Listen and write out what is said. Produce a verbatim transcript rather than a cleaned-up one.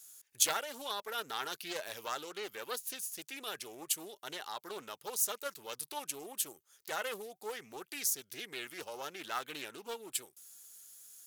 જ્યારે હું આપણા નાણાકીય અહેવાલોને વ્યવસ્થિત સ્થિતિમાં જોઉં છું અને આપણો નફો સતત વધતો જોઉં છું, ત્યારે હું કોઈ મોટી સિદ્ધિ મેળવી હોવાની લાગણી અનુભવું છું.